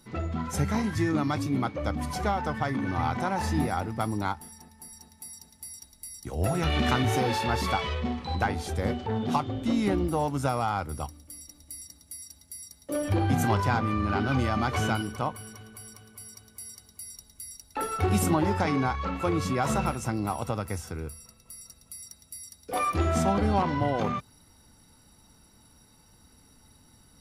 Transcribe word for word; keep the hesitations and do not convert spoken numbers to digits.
世界中が待ちに待ったピチカートファイブの新しいアルバムがようやく完成しました。題して「ハッピーエンド・オブ・ザ・ワールド」。いつもチャーミングな野宮真紀さんといつも愉快な小西康晴さんがお届けする、それはもう